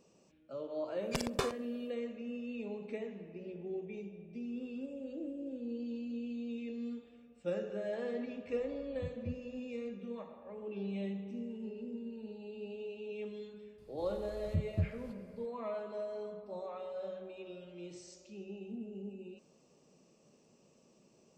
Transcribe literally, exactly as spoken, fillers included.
أرأيت الذي يكذب بالدين فذلك الذي يدع اليتيم ولا يحض على طعام المسكين.